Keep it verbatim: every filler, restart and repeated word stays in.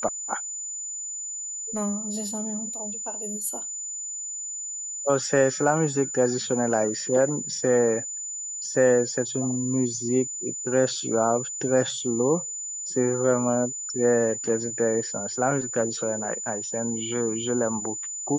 pas. Non, j'ai jamais entendu parler de ça. Oh, c'est c'est la musique traditionnelle haïtienne. C'est c'est c'est une musique très suave, très slow. C'est vraiment très très intéressant. C'est la musique traditionnelle haï- haïtienne. Je je l'aime beaucoup.